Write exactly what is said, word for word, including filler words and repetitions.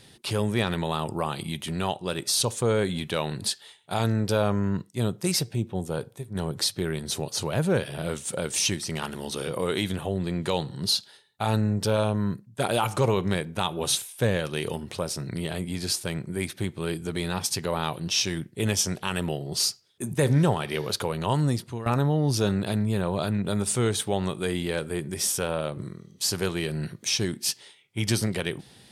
kill the animal outright. You do not let it suffer. You don't. And, um, you know, these are people that they've no experience whatsoever of, of shooting animals or, or even holding guns. And um, that, I've got to admit, that was fairly unpleasant. Yeah, you just think these people, they're being asked to go out and shoot innocent animals. They've no idea what's going on, these poor animals. And, and you know, and, and the first one that the, uh, the this um, civilian shoots, he doesn't get it